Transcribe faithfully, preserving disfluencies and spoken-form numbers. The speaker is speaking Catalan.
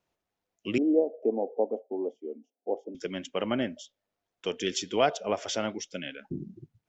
L'illa té molt poques poblacions o assentaments permanents, tots ells situats a la façana costanera.